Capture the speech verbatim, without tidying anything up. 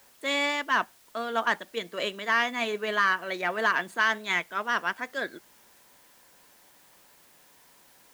เจ๊แบบ เออ เราอาจจะเปลี่ยนตัวเองไม่ได้ในเวลา ระยะเวลาอันสั้นไง ก็แบบว่าถ้าเกิด